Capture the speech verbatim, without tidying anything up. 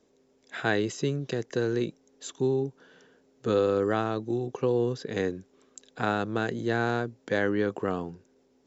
Hai Sing Catholic School Veeragoo Close and Ahmadiyya Burial Ground